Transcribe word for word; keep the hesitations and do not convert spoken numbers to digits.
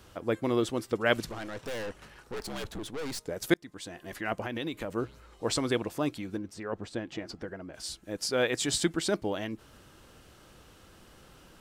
Like one of those ones the rabbit's behind right there, where it's only up to his waist, that's fifty percent. And if you're not behind any cover or someone's able to flank you, then it's zero percent chance that they're going to miss. It's uh, it's just super simple. And